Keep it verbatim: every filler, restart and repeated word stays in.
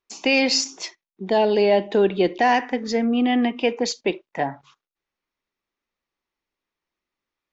Els tests d'aleatorietat examinen aquest aspecte.